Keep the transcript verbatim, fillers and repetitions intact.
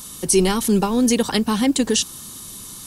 Als Sie nerven, bauen Sie doch ein paar heimtückische...